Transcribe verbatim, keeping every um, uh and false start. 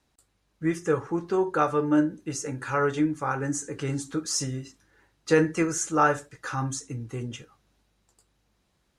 With the Hutu government is encouraging violence against Tutsis, Gentille's life becomes in danger.